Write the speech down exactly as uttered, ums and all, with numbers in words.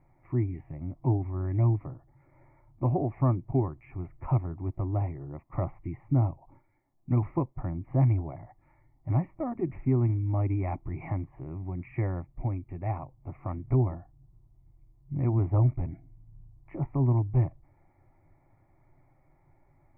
freezing over and over. The whole front porch was covered with a layer of crusty snow, no footprints anywhere, and I started feeling mighty apprehensive when Sheriff pointed out the front door. It was open, just a little bit.